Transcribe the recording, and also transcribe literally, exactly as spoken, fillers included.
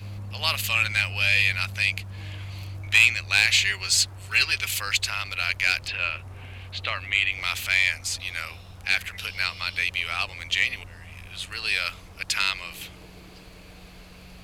a lot of fun in that way. And I think being that last year was really the first time that I got to start meeting my fans, you know, after putting out my debut album in January, it was really a, a time of